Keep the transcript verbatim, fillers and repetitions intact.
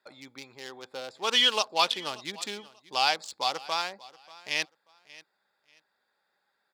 you being here with us. Whether you're lo- watching on YouTube, live, Spotify, and